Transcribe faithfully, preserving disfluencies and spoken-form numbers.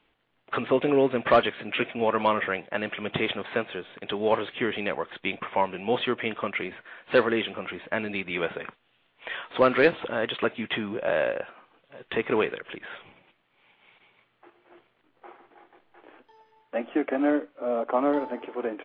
Consulting roles in projects in drinking water monitoring and implementation of sensors into water security networks being performed in most European countries, several Asian countries, and indeed the U S A. So Andreas, I'd just like you to uh, take it away there, please. Thank you, Connor. Uh, Connor, thank you for the introduction.